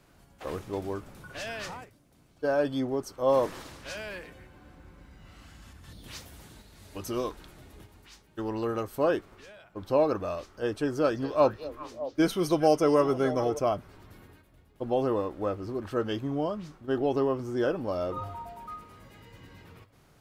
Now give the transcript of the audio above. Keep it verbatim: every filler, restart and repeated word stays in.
Start with billboard. Hey! Daggy, what's up? Hey! What's up? You want to learn how to fight? Yeah. What I'm talking about. Hey, check this out. You can, oh, this was the multi-weapon thing the whole time. The multi-weapons. I'm going to try making one. Make multi-weapons in the item lab.